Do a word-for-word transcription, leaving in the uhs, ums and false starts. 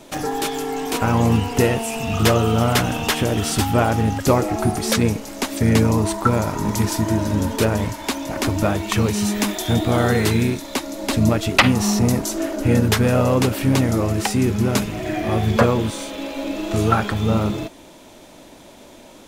I own death's bloodline. Try to survive in the dark, it could be seen. Feel squad, you can see this in the dying. I provide choices, vampire to eat. Too much of incense. Hear the bell of the funeral, the sea of blood. Overdose, the lack of love.